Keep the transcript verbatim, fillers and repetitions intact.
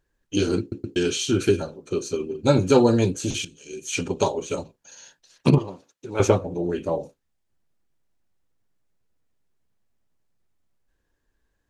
也很也是非常有特色的。那你在外面即使也吃不到像那相同的味道。